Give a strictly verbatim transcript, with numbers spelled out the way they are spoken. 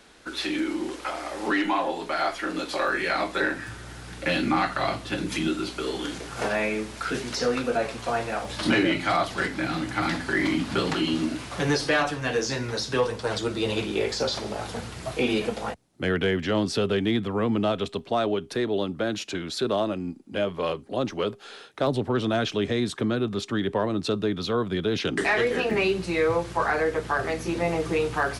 to uh, remodel the bathroom that's already out there and knock off ten feet of this building? I couldn't tell you, but I can find out. Maybe a cost breakdown, a concrete building. And this bathroom that is in this building plans would be an A D A accessible bathroom, A D A compliant. Mayor Dave Jones said they need the room and not just a plywood table and bench to sit on and have uh, lunch with. Councilperson Ashley Hayes commended the street department and said they deserve the addition. Everything they do for other departments, even including Parks